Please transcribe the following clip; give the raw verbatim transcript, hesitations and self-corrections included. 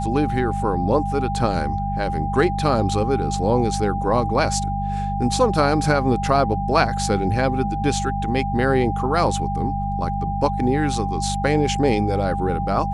to live here for a month at a time, having great times of it as long as their grog lasted, and sometimes having the tribe of blacks that inhabited the district to make merry and carouse with them, like the buccaneers of the Spanish Main that I've read about,